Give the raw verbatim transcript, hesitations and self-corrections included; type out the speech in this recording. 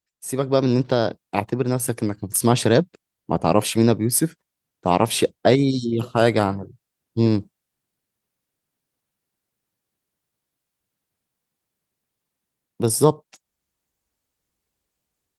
سيبك بقى من ان انت اعتبر نفسك انك ما بتسمعش راب، ما تعرفش مين ابو يوسف، ما تعرفش اي حاجه عن ال... مم. بالظبط.